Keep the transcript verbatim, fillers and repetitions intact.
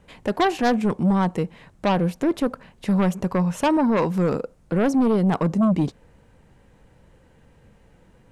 Також раджу мати пару штучок чогось такого самого в розмірі на один біль.